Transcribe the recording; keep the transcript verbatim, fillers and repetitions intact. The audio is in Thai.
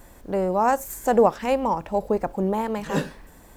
หรือว่าสะดวกให้หมอโทรคุยกับคุณแม่ไหมคะ